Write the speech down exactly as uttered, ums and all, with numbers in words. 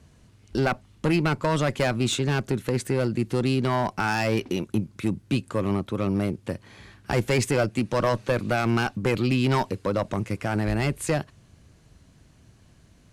la prima cosa che ha avvicinato il Festival di Torino ai, in, in più piccolo naturalmente, ai festival tipo Rotterdam, Berlino e poi dopo anche Cannes e Venezia,